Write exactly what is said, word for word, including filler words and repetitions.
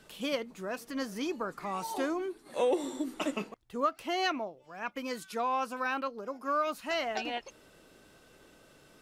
kid dressed in a zebra costume. Oh my. To a camel wrapping his jaws around a little girl's head.